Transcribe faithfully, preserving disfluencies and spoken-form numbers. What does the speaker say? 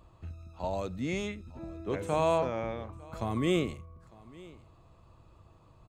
هادی دو تا کامی